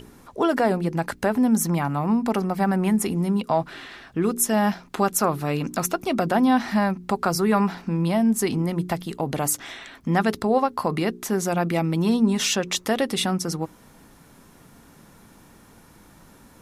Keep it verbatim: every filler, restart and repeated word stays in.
Ulegają jednak pewnym zmianom. Porozmawiamy między innymi o luce płacowej. Ostatnie badania pokazują między innymi taki obraz. Nawet połowa kobiet zarabia mniej niż cztery tysiące złotych.